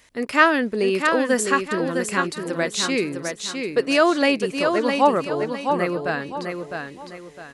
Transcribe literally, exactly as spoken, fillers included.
And Karen believed and Karen all this believed happened all this on account of the red shoes. But the old lady thought they were horrible and they were burnt.